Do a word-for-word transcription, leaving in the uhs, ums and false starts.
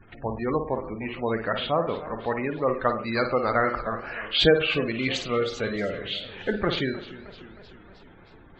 Respondió el oportunismo de Casado, proponiendo al candidato naranja ser su ministro de Exteriores. El presidente